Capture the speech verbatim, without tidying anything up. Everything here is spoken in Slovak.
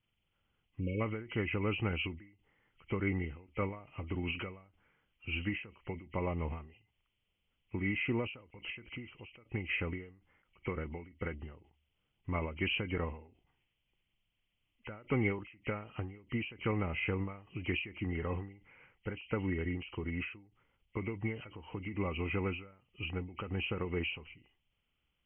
Mala veľké železné zuby, ktorými hltala a drúzgala, zvyšok podúpala nohami. Líšila sa od všetkých ostatných šeliem, ktoré boli pred ňou. Mala desať rohov. Táto neurčitá a neopísateľná šelma s desiatimi rohmi predstavuje rímsku ríšu, podobne ako chodidlá zo železa z Nebukadnesarovej sochy.